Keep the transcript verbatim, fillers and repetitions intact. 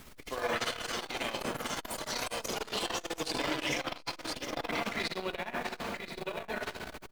for, you know, and everything else. So countries go into countries go out there.